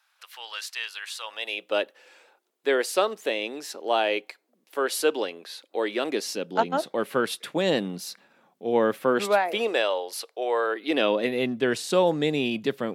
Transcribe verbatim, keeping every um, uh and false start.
the full list is. There's so many, but there are some things like first siblings or youngest siblings uh-huh. or first twins or first right. females or, you know, and, and there's so many different